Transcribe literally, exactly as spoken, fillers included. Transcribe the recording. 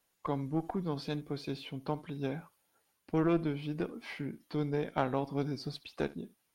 Comme beaucoup d'anciennes possessions templières, Palau-de-Vidre fut donné à l'ordre des Hospitaliers.